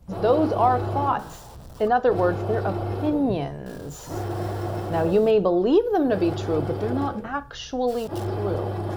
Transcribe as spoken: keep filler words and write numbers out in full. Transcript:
Those are thoughts. In other words, they're opinions. Now, you may believe them to be true, but they're not actually true.